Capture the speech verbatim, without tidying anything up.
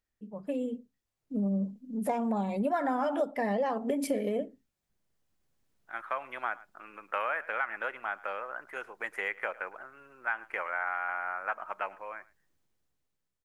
thì có khi ừ, ra ngoài, nhưng mà nó được cái là biên chế. À không, nhưng mà ừ, tớ ấy, tớ làm nhà nước nhưng mà tớ vẫn chưa thuộc biên chế, kiểu tớ vẫn đang kiểu là lao động hợp đồng thôi.